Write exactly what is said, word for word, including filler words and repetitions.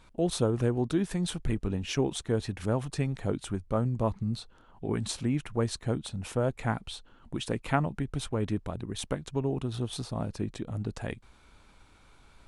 Also, they will do things for people in short-skirted velveteen coats with bone buttons, or in sleeved waistcoats and fur caps, which they cannot be persuaded by the respectable orders of society to undertake.